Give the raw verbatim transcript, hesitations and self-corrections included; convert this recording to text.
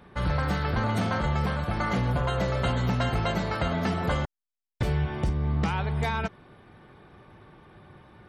By the kind of